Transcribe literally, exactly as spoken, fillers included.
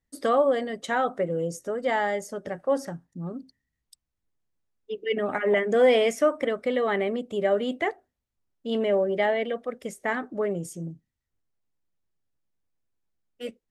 gustó, bueno, chao, pero esto ya es otra cosa, ¿no? Y bueno, hablando de eso, creo que lo van a emitir ahorita y me voy a ir a verlo porque está buenísimo. Y